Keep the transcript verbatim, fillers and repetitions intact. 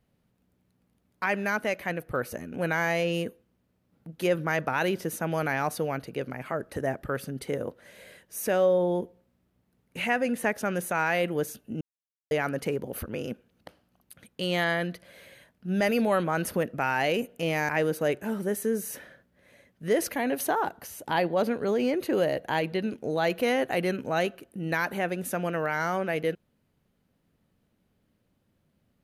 I'm not that kind of person. When I give my body to someone, I also want to give my heart to that person too. So having sex on the side was on the table for me. And many more months went by and I was like, oh, this is, this kind of sucks. I wasn't really into it. I didn't like it. I didn't like not having someone around. I didn't